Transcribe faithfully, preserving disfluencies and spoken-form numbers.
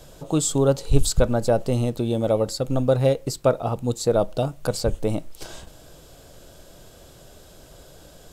कोई सूरत हिफ्ज़ करना चाहते हैं तो ये मेरा व्हाट्सअप नंबर है, इस पर आप मुझसे रब्ता कर सकते हैं।